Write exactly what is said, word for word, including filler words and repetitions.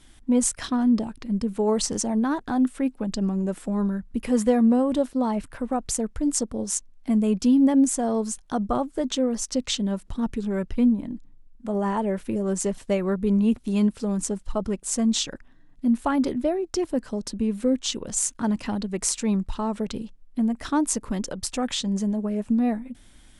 Misconduct and divorces are not unfrequent among the former because their mode of life corrupts their principles, and they deem themselves above the jurisdiction of popular opinion. The latter feel as if they were beneath the influence of public censure, and find it very difficult to be virtuous on account of extreme poverty and the consequent obstructions in the way of marriage.